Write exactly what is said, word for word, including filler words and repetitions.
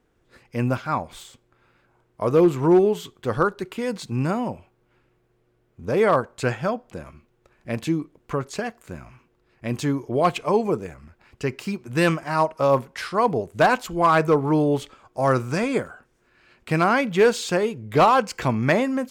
in the house. Are those rules to hurt the kids? No. They are to help them and to protect them and to watch over them, to keep them out of trouble. That's why the rules are there. Can I just say God's commandments